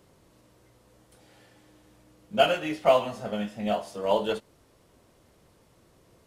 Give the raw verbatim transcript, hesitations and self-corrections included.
None of these problems have anything else. They're all just